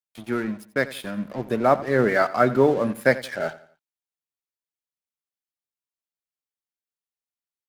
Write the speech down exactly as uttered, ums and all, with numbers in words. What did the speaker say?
your inspection of the lab area, I'll go and fetch her.